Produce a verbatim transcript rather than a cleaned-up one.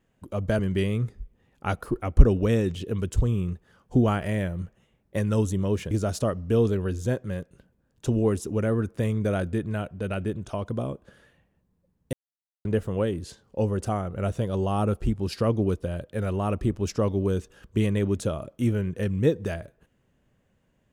a Batman being, I, I put a wedge in between who I am and those emotions, because I start building resentment towards whatever thing that I did not, that I didn't talk about in different ways over time. And I think a lot of people struggle with that. And a lot of people struggle with being able to even admit that.